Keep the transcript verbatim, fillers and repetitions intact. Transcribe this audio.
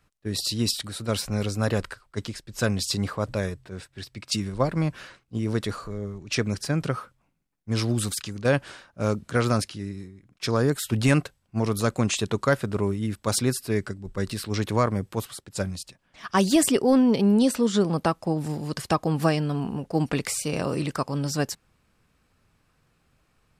То есть есть государственная разнарядка, каких специальностей не хватает в перспективе в армии, и в этих учебных центрах межвузовских, да, гражданский человек, студент может закончить эту кафедру и впоследствии как бы пойти служить в армию по специальности. А если он не служил на таком, вот в таком военном комплексе, или как он называется?